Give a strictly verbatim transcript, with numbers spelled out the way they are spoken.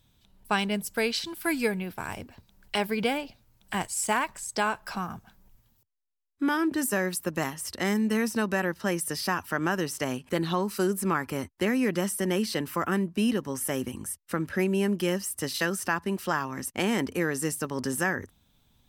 Find inspiration for your new vibe every day at Saks dot com. Mom deserves the best, and there's no better place to shop for Mother's Day than Whole Foods Market. They're your destination for unbeatable savings, from premium gifts to show-stopping flowers and irresistible desserts.